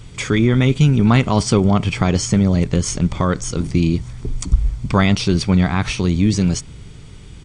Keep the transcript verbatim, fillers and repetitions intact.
tree you're making. You might also want to try to simulate this in parts of the branches when you're actually using this.